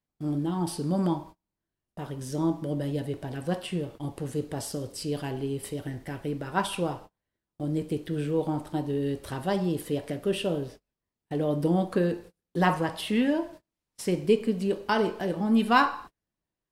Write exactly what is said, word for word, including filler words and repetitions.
on a en ce moment. Par exemple, bon, ben, il n'y avait pas la voiture. On ne pouvait pas sortir, aller faire un carré barachois. On était toujours en train de travailler, faire quelque chose. Alors donc, euh, la voiture, c'est dès que dire, allez, allez, on y va.